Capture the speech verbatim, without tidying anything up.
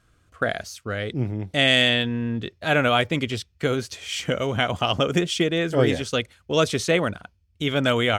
press, right? Mm-hmm. And I don't know, I think it just goes to show how hollow this shit is, where oh, he's yeah. just like, well, let's just say we're not, even though we are.